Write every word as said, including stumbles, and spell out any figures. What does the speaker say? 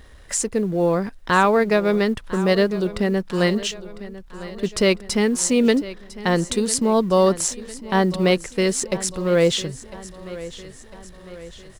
Mexican War, our government permitted Lieutenant Lynch to take ten seamen and two small boats and make this exploration.